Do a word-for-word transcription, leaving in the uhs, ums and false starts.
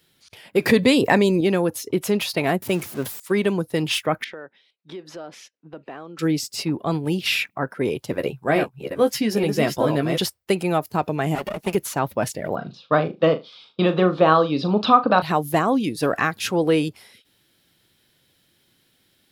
It could be. I mean, you know, it's it's interesting. I think the freedom within structure gives us the boundaries to unleash our creativity, right? Yeah. You know, let's use an example. And I'm just thinking off the top of my head, I think it's Southwest Airlines, right? That, you know, their values, and we'll talk about how values are actually